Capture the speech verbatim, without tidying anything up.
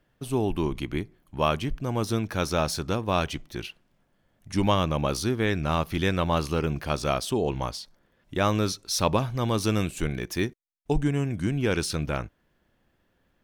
olduğu gibi vacip namazın kazası da vaciptir. Cuma namazı ve nafile namazların kazası olmaz. Yalnız sabah namazının sünneti, o günün gün yarısından